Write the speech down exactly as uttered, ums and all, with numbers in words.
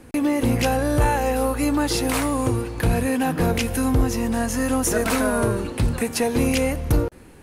मेरी गल्लाए होगी मशहूर, करना कभी तू मुझे नजरों से दूर, किथे चलिए तू